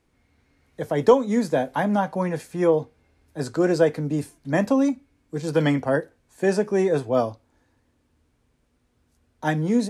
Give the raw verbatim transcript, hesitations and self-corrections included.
If I don't use that, I'm not going to feel as good as I can be mentally, which is the main part, physically as well. I'm using